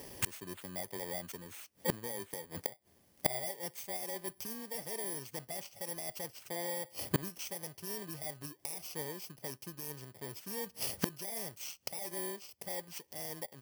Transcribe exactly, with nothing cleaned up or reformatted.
City from Michael Anthony's very favorable. Alright, let's slide over to the hitters. The best hitter matchups for Week seventeen, we have the Astros, who play two games in Coors Field, the Giants, Tigers, Cubs, and